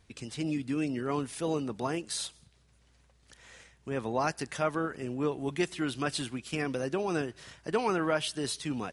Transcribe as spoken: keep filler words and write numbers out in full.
You continue doing your own fill in the blanks. We have a lot to cover, and we'll we'll get through as much as we can. But I don't want to I don't want to rush this too much.